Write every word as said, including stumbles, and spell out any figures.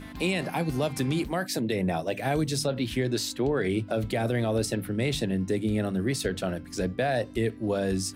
And I would love to meet Mark someday now. Like, I would just love to hear the story of gathering all this information and digging in on the research on it, because I bet it was